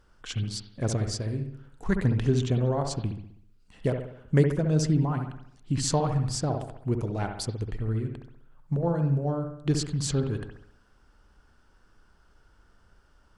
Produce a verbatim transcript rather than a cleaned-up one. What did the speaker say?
Actions, as I say, quickened his generosity. Yet, make them as he might, he saw himself, with the lapse of the period, more and more disconcerted.